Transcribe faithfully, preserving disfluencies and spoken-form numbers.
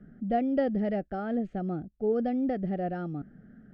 ದಂಡಧರ ಕಾಲಸಮ ಕೋದಂಡಧರ Rama